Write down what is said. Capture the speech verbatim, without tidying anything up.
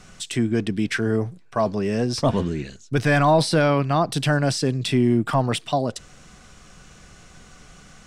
it's too good to be true. Probably is. Probably is. But then also not to turn us into commerce politics.